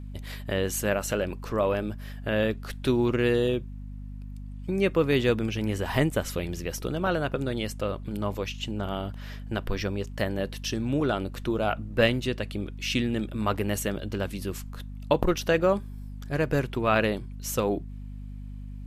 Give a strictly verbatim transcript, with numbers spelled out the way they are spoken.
z Russellem Crowe'em, który nie powiedziałbym, że nie zachęca swoim zwiastunem, ale na pewno nie jest to nowość na, na poziomie Tenet czy Mulan, która będzie takim silnym magnesem dla widzów. Oprócz tego repertuary są